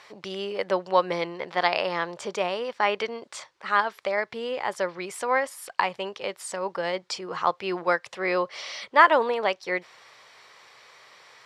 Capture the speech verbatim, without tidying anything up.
be the woman that I am today if I didn't have therapy as a resource. I think it's so good to help you work through not only like your